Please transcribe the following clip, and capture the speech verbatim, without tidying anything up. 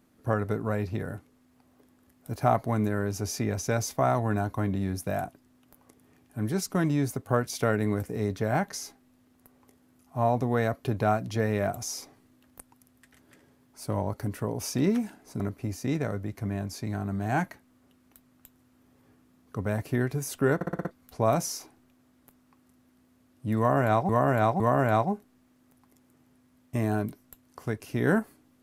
part of it right here. The top one there is a C S S file. We're not going to use that. I'm just going to use the part starting with Ajax all the way up to .js. So I'll Control C. So on a P C, that would be Command C on a Mac. Go back here to the script, plus U R L, U R L, U R L, and click here.